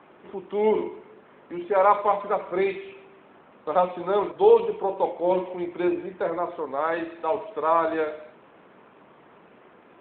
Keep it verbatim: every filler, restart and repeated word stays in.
futuro. E o Ceará parte da frente. Nós assinamos doze protocolos com empresas internacionais da Austrália,